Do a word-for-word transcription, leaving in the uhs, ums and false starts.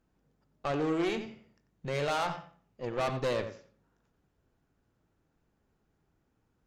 Alluri, Neila and Ramdev.